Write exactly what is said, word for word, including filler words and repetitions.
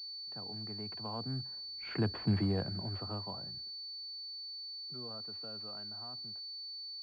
umgelegt worden, schlüpfen wir in unsere Rollen. Du hattest also einen harten